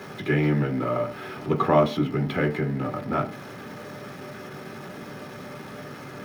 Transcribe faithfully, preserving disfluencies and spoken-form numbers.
game, and uh, lacrosse has been taken uh, not